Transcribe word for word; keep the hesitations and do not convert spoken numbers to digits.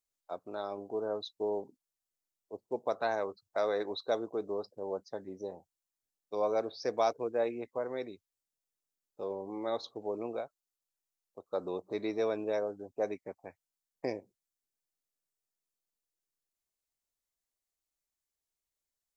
अपना अंकुर है उसको उसको पता है, उसका एक उसका भी कोई दोस्त है वो अच्छा डीजे है। तो अगर उससे बात हो जाएगी एक बार मेरी, तो मैं उसको बोलूंगा, उसका दोस्त ही डीजे बन जाएगा, उसमें क्या दिक्कत है।